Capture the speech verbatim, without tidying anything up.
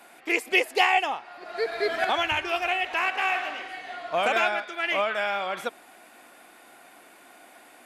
කිස්මිස් ගෑනවා. මම නඩුව කරන්නේ ටාටා එතන. සභාපතිතුමනි. Order WhatsApp